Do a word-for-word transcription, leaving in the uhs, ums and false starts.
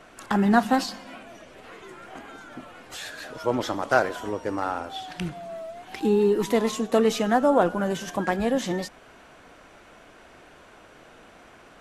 ¿Amenazas? Os vamos a matar, eso es lo que más... ¿Y usted resultó lesionado o alguno de sus compañeros en este...